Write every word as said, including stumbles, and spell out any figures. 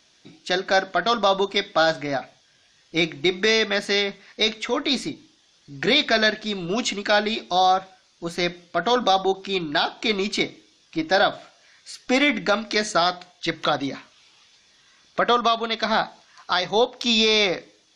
चलकर पटोल बाबू के पास गया। एक डिब्बे में से एक छोटी सी ग्रे कलर की मूंछ निकाली और उसे पटोल बाबू की नाक के नीचे की तरफ स्पिरिट गम के साथ चिपका दिया। पटोल बाबू ने कहा, आई होप कि ये